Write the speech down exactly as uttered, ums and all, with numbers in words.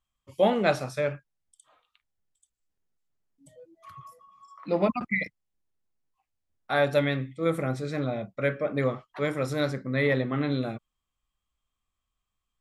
pongas a hacer. Lo bueno que ah, también tuve francés en la prepa, digo, tuve francés en la secundaria y alemán en la